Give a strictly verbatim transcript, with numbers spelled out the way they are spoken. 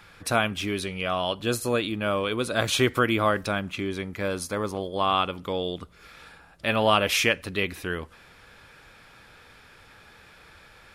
time choosing, y'all. Just to let you know, it was actually a pretty hard time choosing because there was a lot of gold and a lot of shit to dig through.